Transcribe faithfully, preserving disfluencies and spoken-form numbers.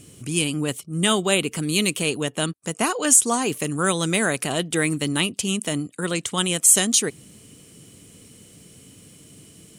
being with no way to communicate with them, but that was life in rural America during the nineteenth and early twentieth century.